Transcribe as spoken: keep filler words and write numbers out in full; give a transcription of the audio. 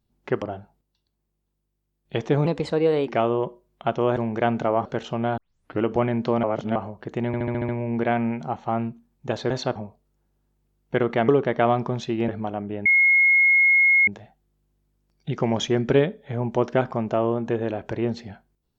¿Qué tal? Este es un episodio dedicado a todas un gran trabajo, personas que lo ponen todo en abajo, que tienen un, un gran afán de hacer eso, pero que a mí lo que acaban consiguiendo es mal ambiente. Y como siempre, es un podcast contado desde la experiencia.